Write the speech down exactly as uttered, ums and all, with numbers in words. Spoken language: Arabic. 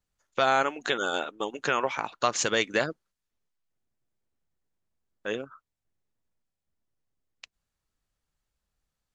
فانا ممكن أ- ممكن اروح احطها في سبائك ذهب. ايوه.